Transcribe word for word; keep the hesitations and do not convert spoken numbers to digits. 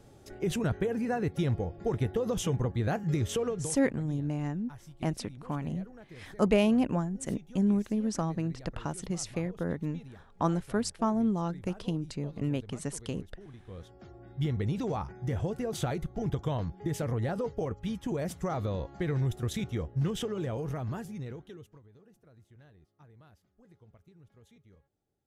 Es una pérdida de tiempo, porque todos son propiedad de solo dos. Certainly, ma'am, answered Corny, obeying at once and inwardly resolving to deposit his fair burden on the first fallen log they came to and make his escape. Bienvenido a the hotel site punto com, desarrollado por P two S Travel. Pero nuestro sitio no solo le ahorra más dinero que los proveedores tradicionales, además puede compartir nuestro sitio